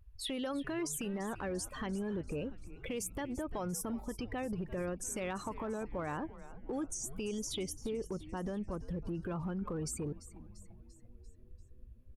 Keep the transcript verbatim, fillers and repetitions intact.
শ্ৰীলংকাৰ চীনা আৰু স্থানীয় লোকে খ্ৰীষ্টাব্দ পঞ্চম শতিকাৰ ভিতৰত চেৰাসকলৰ পৰা উড ষ্টীল সৃষ্টিৰ উৎপাদন পদ্ধতি গ্ৰহণ কৰিছিল।